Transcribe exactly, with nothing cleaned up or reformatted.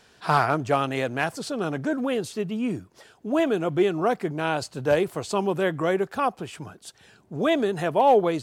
Hi, I'm John Ed Matheson, and a good Wednesday to you. Women are being recognized today for some of their great accomplishments. Women have always